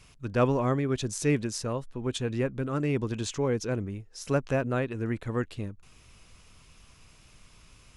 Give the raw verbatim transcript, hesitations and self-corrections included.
The double army which had saved itself, but which had yet been unable to destroy its enemy, slept that night in the recovered camp.